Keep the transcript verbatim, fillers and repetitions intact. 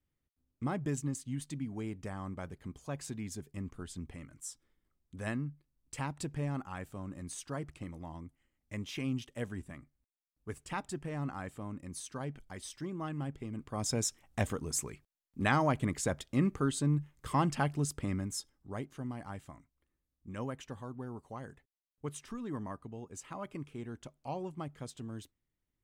My business used to be weighed down by the complexities of in-person payments. Then, Tap to Pay on iPhone and Stripe came along and changed everything. With Tap to Pay on iPhone and Stripe, I streamlined my payment process effortlessly. Now I can accept in-person, contactless payments right from my iPhone. No extra hardware required. What's truly remarkable is how I can cater to all of my customers